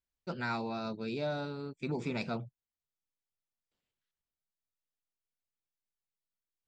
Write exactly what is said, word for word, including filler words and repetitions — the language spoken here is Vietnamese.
Tượng nào ờ, với ờ, cái bộ phim này không?